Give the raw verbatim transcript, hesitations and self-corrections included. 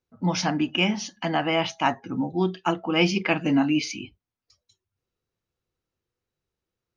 Moçambiquès en haver estat promogut al col·legi cardenalici.